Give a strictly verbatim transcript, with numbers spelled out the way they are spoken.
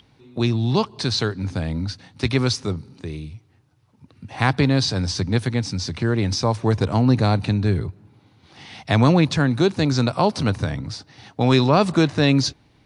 We look to certain things to give us the, the happiness and the significance and security and self-worth that only God can do. And when we turn good things into ultimate things, when we love good things